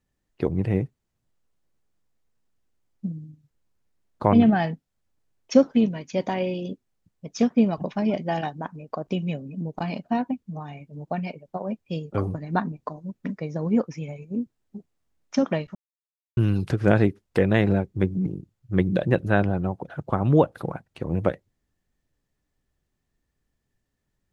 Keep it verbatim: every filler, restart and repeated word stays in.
kiểu như thế. Ừ. Thế Còn nhưng mà trước khi mà chia tay, trước khi mà cậu phát hiện ra là bạn ấy có tìm hiểu những mối quan hệ khác ấy, ngoài cái mối quan hệ của cậu ấy, thì cậu ừ, có thấy bạn ấy có những cái dấu hiệu gì đấy trước đấy không? ừ, thực ra thì cái này là mình mình đã nhận ra là nó cũng đã quá muộn các bạn, kiểu như vậy.